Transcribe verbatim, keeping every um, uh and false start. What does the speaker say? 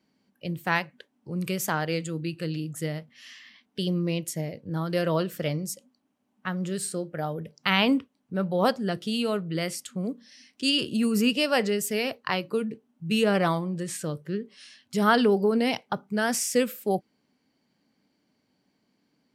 In fact उनके सारे जो भी कलीग्स है, टीममेट्स है, now they are all friends. I am just so proud. And मैं बहुत लकी और ब्लेस्ड हूँ कि यूजी के वजह से I could be around this circle जहाँ लोगों ने अपना सिर्फ फोकस